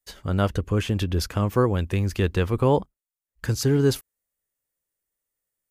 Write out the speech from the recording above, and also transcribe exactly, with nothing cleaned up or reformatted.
enough to push into discomfort when things get difficult, consider this